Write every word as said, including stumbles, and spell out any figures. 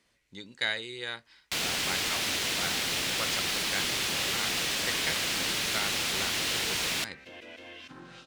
những cái bài học và quan trọng hơn cả là cách cách chúng ta làm cuộc sống này.